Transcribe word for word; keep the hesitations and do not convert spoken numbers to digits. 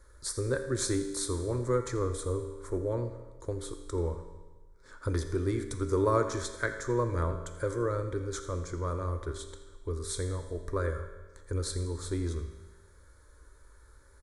It's the net receipts of one virtuoso for one concert tour, and is believed to be the largest actual amount ever earned in this country by an artist, whether singer or player, in a single season.